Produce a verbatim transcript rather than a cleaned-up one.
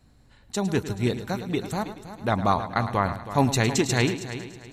trong việc thực hiện các biện pháp đảm bảo an toàn phòng cháy chữa cháy,